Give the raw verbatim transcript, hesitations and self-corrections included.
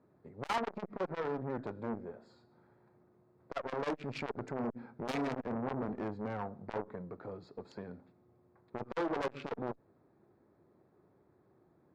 Why would you put her in here to do this? That relationship between man and woman is now broken because of sin. The third relationship was